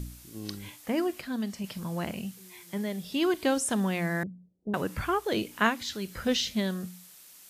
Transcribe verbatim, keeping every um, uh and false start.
mm. they would come and take him away. And then he would go somewhere that would probably actually push him